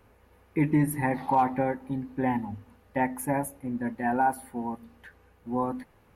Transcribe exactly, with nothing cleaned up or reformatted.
It is headquartered in Plano, Texas in the Dallas-Fort Worth